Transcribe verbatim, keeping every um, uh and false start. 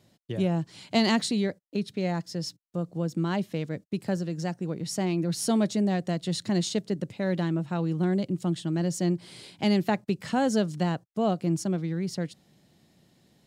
Yeah. yeah. And actually your H B A Access book was my favorite because of exactly what you're saying. There was so much in there that just kind of shifted the paradigm of how we learn it in functional medicine. And in fact, because of that book and some of your research,